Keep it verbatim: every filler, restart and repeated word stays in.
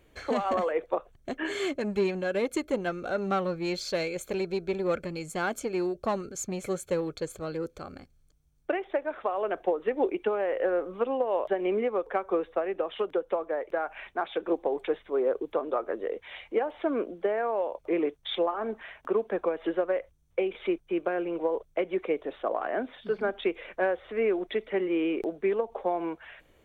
Hvala lepo. Divno. Recite nam malo više, jeste li vi bili u organizaciji ili u kom smislu ste učestvovali u tome? Pre svega hvala na pozivu i to je vrlo zanimljivo kako je u stvari došlo do toga da naša grupa učestvuje u tom događaju. Ja sam deo ili član grupe koja se zove A C T Bilingual Educators Alliance, što znači svi učitelji u bilo kom